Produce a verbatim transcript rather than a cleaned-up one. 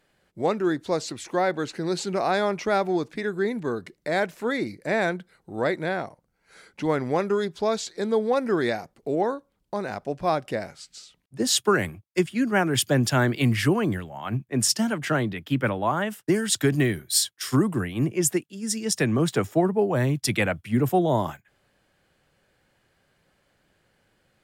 Wondery Plus subscribers can listen to Eye on Travel with Peter Greenberg ad-free and right now. Join Wondery Plus in the Wondery app or on Apple Podcasts. This spring, if you'd rather spend time enjoying your lawn instead of trying to keep it alive, there's good news. TruGreen is the easiest and most affordable way to get a beautiful lawn.